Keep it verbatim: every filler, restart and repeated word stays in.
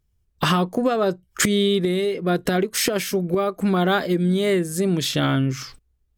ahakuba batwire batari kushashurwa kumara emyezi mushanju.